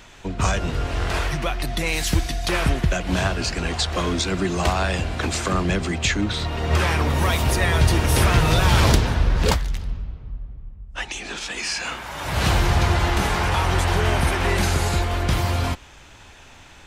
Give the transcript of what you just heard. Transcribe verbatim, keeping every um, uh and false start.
Biden. You about to dance with the devil. That Matt is going to expose every lie and confirm every truth. Battle right down to the final hour. I need to face him. I was born for this.